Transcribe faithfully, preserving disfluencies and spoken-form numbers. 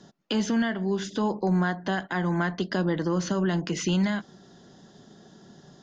Es un arbusto o mata aromática verdosa o blanquecina.